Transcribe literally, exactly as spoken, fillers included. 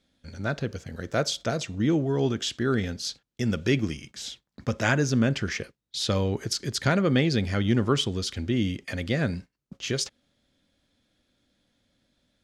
and that type of thing, right? That's that's real world experience in the big leagues, but that is a mentorship. So it's it's kind of amazing how universal this can be. And again, just